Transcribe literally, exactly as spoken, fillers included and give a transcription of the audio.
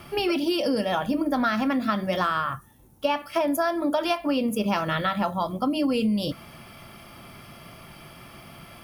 มีวิธีอื่นเลยเหรอที่มึงจะมาให้มันทันเวลาแก๊ปแคนเซิลมึงก็เรียกวินสิแถวนั้นนะแถวหอมก็มีวินนี่